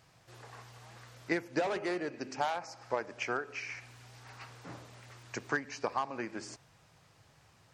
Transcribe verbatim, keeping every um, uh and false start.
If delegated the task by the church to preach the homily this